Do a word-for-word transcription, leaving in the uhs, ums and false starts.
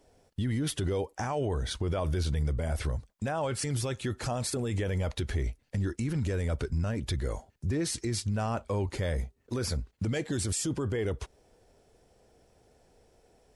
You used to go hours without visiting the bathroom. Now it seems like you're constantly getting up to pee, and you're even getting up at night to go. This is not okay. Listen, the makers of Super Beta